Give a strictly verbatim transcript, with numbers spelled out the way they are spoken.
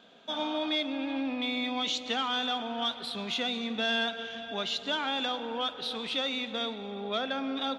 مني واشتعل الرأس شيبا واشتعل الرأس شيبا ولم أكن